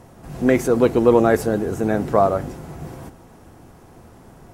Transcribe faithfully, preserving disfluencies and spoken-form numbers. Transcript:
Makes it look a little nicer as an end product.